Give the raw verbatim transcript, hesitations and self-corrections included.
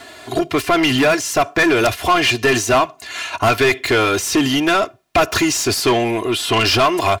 groupe familial s'appelle La Frange d'Elsa, avec euh, Céline, Patrice son, son gendre,